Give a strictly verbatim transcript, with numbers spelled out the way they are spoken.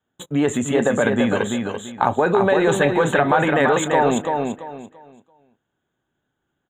diecisiete perdidos. A juego y medio se encuentran Marineros con